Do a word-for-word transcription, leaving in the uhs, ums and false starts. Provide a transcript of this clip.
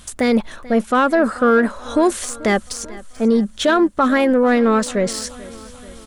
Then my father heard hoof steps, and he jumped behind the rhinoceros.